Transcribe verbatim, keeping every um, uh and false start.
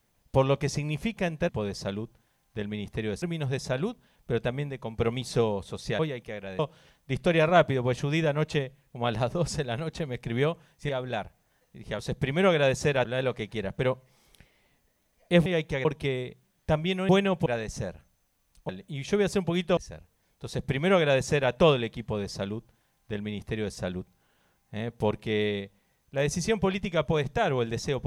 por lo que significa en términos de salud del Ministerio de Salud, en términos de salud, pero también de compromiso social. Hoy hay que agradecer. De historia rápido, porque Judith anoche, como a las doce de la noche, me escribió, sin hablar. Y dije, o sea, primero agradecer, hablar de lo que quieras, pero es hay que porque también es bueno por agradecer. Y yo voy a hacer un poquito agradecer. Entonces, primero agradecer a todo el equipo de salud del Ministerio de Salud, ¿eh? Porque la decisión política puede estar, o el deseo